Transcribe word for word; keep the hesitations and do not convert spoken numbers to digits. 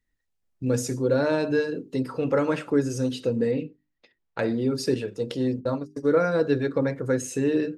uma segurada, tem que comprar umas coisas antes também. Aí, ou seja, tem que dar uma segurada, ver como é que vai ser.